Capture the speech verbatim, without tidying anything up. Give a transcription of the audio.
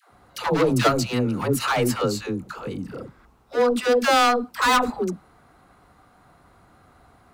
透过你这样经验，你会猜测是可以的？我觉得他要互